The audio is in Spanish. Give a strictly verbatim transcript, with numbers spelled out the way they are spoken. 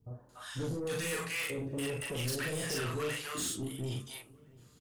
Yo te digo que en, en experiencias en los colegios y, y, y